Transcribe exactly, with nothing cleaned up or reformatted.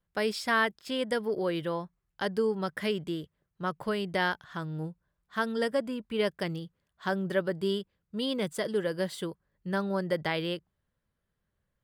ꯄꯩꯁꯥ ꯆꯦꯗꯕꯨ ꯑꯣꯏꯔꯣ ꯑꯗꯨ ꯃꯈꯩꯗꯤ ꯃꯈꯣꯏꯗ ꯍꯪꯉꯨ, ꯍꯪꯂꯒꯗꯤ ꯄꯤꯔꯛꯀꯅꯤ, ꯍꯪꯗ꯭ꯔꯕꯗꯤ ꯃꯤꯅ ꯆꯠꯂꯨꯔꯒꯁꯨ ꯅꯪꯉꯣꯟꯗ ꯗꯥꯏꯔꯦꯛ